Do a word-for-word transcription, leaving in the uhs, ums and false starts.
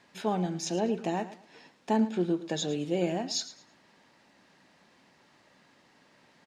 Difon amb celeritat tant productes o idees